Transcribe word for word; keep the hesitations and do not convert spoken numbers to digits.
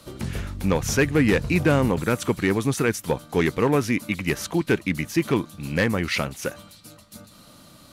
No Segway je idealno gradsko prijevozno sredstvo koje prolazi i gdje skuter i bicikl nemaju šanse.